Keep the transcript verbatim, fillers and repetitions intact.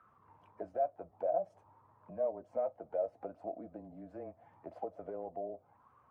Is that the best? No, it's not the best, but it's what we've been using. It's what's available